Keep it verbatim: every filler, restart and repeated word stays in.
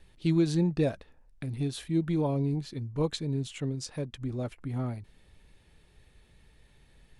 He was in debt, and his few belongings in books and instruments had to be left behind.